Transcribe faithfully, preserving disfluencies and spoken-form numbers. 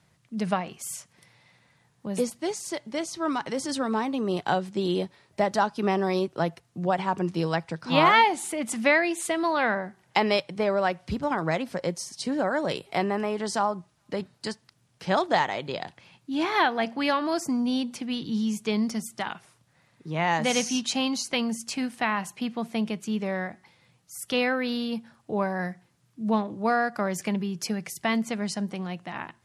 device. Was is this this remi- this is reminding me of the that documentary, like What Happened to the Electric Car? Yes, it's very similar. And they they were like, people aren't ready for it. It's too early. And then they just all they just killed that idea. Yeah, like we almost need to be eased into stuff. Yes. That if you change things too fast, people think it's either scary or won't work or is going to be too expensive or something like that.